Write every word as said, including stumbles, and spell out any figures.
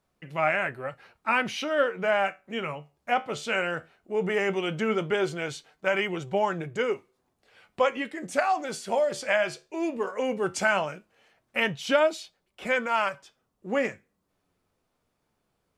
Viagra, I'm sure that, you know, Epicenter will be able to do the business that he was born to do. But you can tell this horse has uber, uber talent and just cannot win.